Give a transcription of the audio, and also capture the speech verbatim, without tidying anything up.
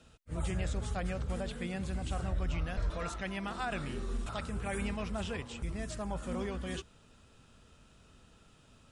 Ludzie nie są w stanie odkładać pieniędzy na czarną godzinę. Polska nie ma armii. W takim kraju nie można żyć. Jedyne co tam oferują to jest